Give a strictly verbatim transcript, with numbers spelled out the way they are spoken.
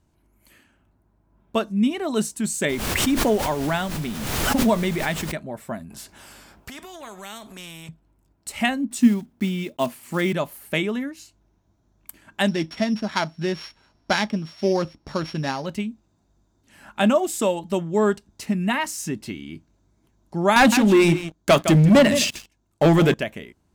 But needless to say, people around me, or maybe I should get more friends, people around me tend to be afraid of failures, and they tend to have this back and forth personality. And also, the word tenacity gradually got diminished over the decade.